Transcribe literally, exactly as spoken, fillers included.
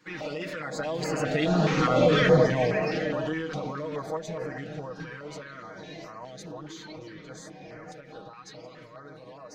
We believe in ourselves as a team. And, you know, we're, doing, we're, we're fortunate for good core players there, and, and honest bunch. We just you know, stick to the task and work hard.